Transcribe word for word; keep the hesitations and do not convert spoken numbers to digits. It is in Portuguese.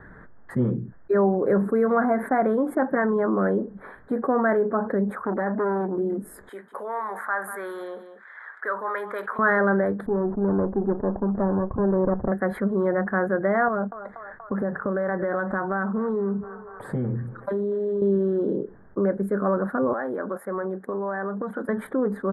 Sim. Eu, eu fui uma referência para minha mãe de como era importante cuidar deles, de como fazer. Porque eu comentei com ela, né, que hoje minha mãe pediu para comprar uma coleira para a cachorrinha da casa dela, porque a coleira dela tava ruim. Sim. Aí minha psicóloga falou, aí, ó, você manipulou ela com suas atitudes.